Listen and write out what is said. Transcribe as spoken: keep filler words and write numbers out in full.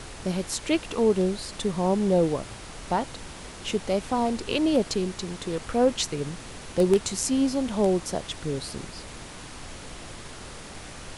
They had strict orders to harm no one, but should they find any attempting to approach them, they were to seize and hold such persons.